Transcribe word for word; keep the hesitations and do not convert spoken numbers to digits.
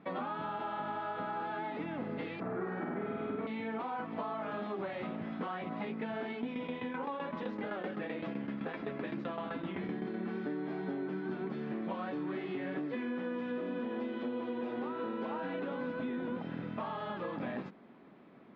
Near or far away, might take a year or just a day. That depends on you. What will you do? Why don't you follow that?